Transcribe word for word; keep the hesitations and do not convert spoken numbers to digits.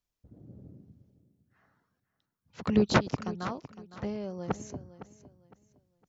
включить канал тлс.